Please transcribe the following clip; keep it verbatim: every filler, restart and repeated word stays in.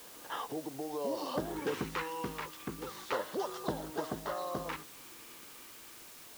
Ooga booga, what's up? What's up? What's up?